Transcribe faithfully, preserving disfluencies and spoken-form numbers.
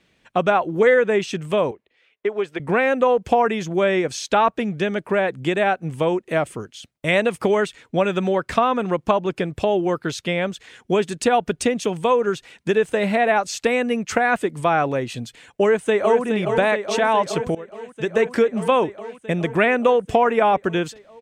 about where they should vote. It was the grand old party's way of stopping Democrat get-out-and-vote efforts. And, of course, one of the more common Republican poll worker scams was to tell potential voters that if they had outstanding traffic violations or if they or owed if they any owed, back child support, that they couldn't vote. And the grand old party operatives